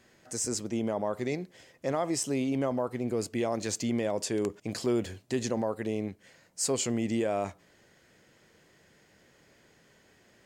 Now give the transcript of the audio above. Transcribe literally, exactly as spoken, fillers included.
practices with email marketing. And obviously, email marketing goes beyond just email to include digital marketing, social media,